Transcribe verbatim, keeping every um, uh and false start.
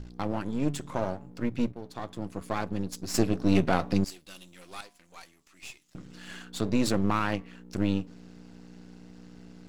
I want you to call three people, talk to them for five minutes specifically about things you've done in your life and why you appreciate them. So these are my three